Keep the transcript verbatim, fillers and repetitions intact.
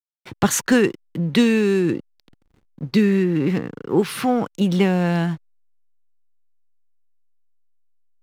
Parce que de, de, au fond, il, euh,